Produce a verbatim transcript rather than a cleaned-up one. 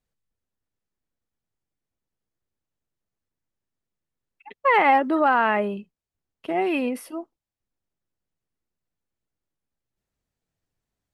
É, Duai. Que isso?